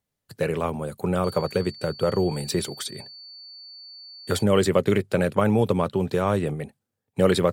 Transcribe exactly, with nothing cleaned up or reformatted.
bakteerilaumoja, kun ne alkavat levittäytyä ruumiin sisuksiin. Jos ne olisivat yrittäneet vain muutamaa tuntia aiemmin, ne olisivat